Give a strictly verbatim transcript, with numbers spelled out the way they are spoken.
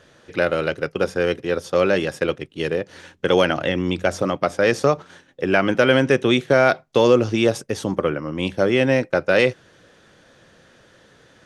Claro, la criatura se debe criar sola y hace lo que quiere. Pero bueno, en mi caso no pasa eso. Eh, Lamentablemente tu hija todos los días es un problema. Mi hija viene, cata esto.